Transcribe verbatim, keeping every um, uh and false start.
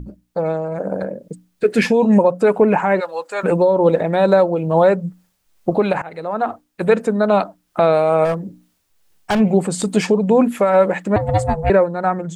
آه، ست شهور مغطيه كل حاجه، مغطيه الايجار والعماله والمواد وكل حاجه. لو انا قدرت ان انا آه، انجو في الست شهور دول، فاحتمال بنسبه كبيره وان انا اعمل